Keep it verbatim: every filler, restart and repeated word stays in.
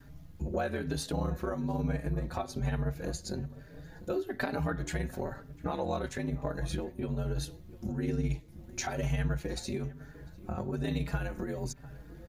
weathered the storm for a moment and then caught some hammer fists, and those are kind of hard to train for. Not a lot of training partners you'll you'll notice really try to hammer fist you uh, with any kind of reels.